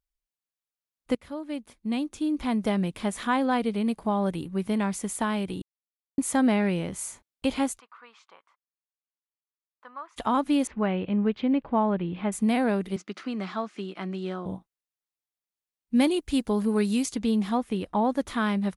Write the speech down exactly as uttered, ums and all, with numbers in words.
The COVID nineteen pandemic has highlighted inequality within our society. In some areas, it has decreased it. The most obvious way in which inequality has narrowed is between the healthy and the ill. Many people who were used to being healthy all the time have